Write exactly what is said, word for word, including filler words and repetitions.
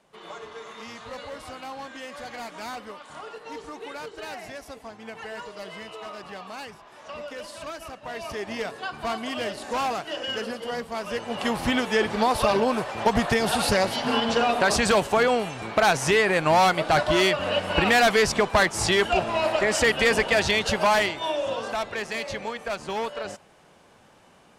E proporcionar um ambiente agradável e procurar trazer essa família perto da gente cada dia mais, porque só essa parceria família-escola que a gente vai fazer com que o filho dele, que o nosso aluno, obtenha sucesso. Tarcísio, foi um prazer enorme estar aqui, primeira vez que eu participo, tenho certeza que a gente vai estar presente em muitas outras.